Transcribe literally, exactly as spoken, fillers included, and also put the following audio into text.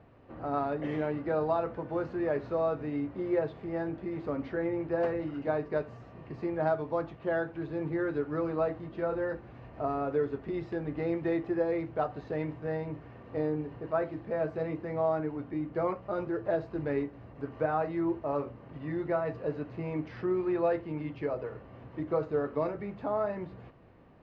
Uh, you know, you get a lot of publicity. I saw the E S P N piece on training day. You guys got you seem to have a bunch of characters in here that really like each other. Uh, there was a piece in the game day today about the same thing. And if I could pass anything on, it would be don't underestimate the value of you guys as a team truly liking each other, because there are going to be times